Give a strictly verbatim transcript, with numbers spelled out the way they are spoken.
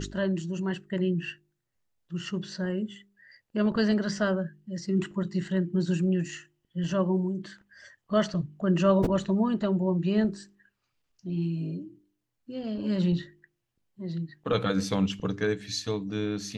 os treinos dos mais pequeninos, dos sub seis. É uma coisa engraçada, é assim um desporto diferente, mas os miúdos jogam muito, gostam, quando jogam gostam muito, é um bom ambiente e é, é giro, é giro. Por acaso, isso é um desporto que é difícil de se